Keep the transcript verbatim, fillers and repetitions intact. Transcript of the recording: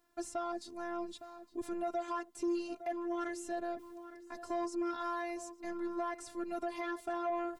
Massage lounge with another hot tea and water setup. I close my eyes and relax for another half hour.